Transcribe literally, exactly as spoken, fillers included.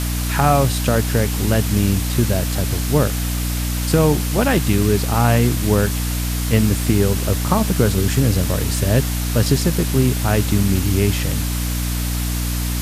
how Star Trek led me to that type of work. So what I do is I work in the field of conflict resolution, as I've already said, but specifically I do mediation.